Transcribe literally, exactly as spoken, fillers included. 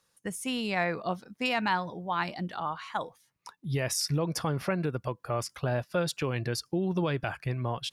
the C E O of V M L Y and R Health. Yes, long-time friend of the podcast, Claire first joined us all the way back in March